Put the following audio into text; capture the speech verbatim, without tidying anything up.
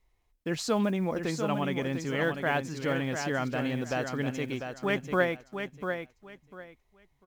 There's so many more There's things so that I want to get into. Eric Kratz is joining us here on Benny and the Bets. We're going to take a quick break, quick break, quick break, quick break.